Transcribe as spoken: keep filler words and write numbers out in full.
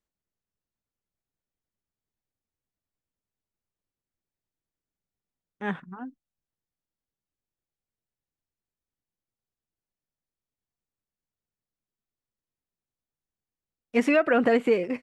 Ajá. Eso iba a preguntar si